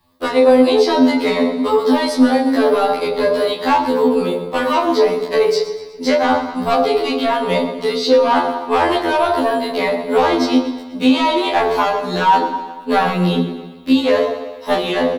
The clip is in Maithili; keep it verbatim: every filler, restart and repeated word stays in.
परिवर्णी शब्द के बहुधा स्मरण करबाक एकटा तरीकाक रूप में पढ़ाओल जाइत अछि। जेना भौतिक विज्ञान में दृश्यमान वर्णक्रमक रंग के Roy G B I V अर्थात लाल, नारंगी, पीयर, हरियर,